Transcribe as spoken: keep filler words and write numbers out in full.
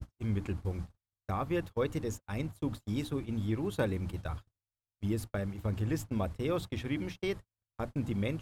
im Mittelpunkt. Da wird heute des Einzugs Jesu in Jerusalem gedacht. Wie es beim Evangelisten Matthäus geschrieben steht, hatten die Menschen